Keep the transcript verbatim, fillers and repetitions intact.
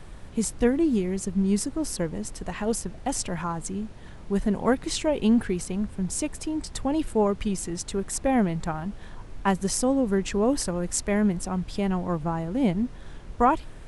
His thirty years of musical service to the House of Esterházy, with an orchestra increasing from sixteen to twenty-four pieces to experiment on, as the solo virtuoso experiments on piano or violin, brought